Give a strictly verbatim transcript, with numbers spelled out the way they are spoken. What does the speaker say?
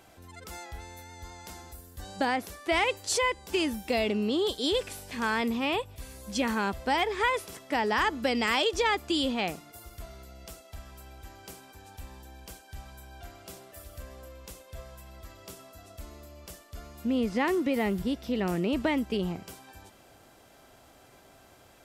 बस्तर छत्तीसगढ़ में एक स्थान है जहाँ पर हस्तकला बनाई जाती है। में रंग बिरंगे खिलौने बनते हैं।